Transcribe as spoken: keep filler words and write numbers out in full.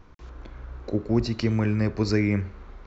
кукутики мыльные пузыри